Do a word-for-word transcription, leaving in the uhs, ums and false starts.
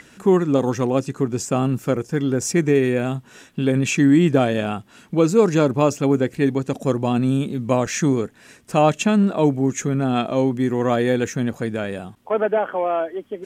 کورد لە ڕۆژهەڵاتی کوردستان فەرتر لە سێ دەیە لە نشیویدایە و زۆر جار باس لەوە دەکرێت بۆتە قوربانی باشوور تا چەند ئەو بووچوونە ئەو بیرۆڕایە لە شوێنی خۆیدایە؟ خۆی بەداخەوە یەکێک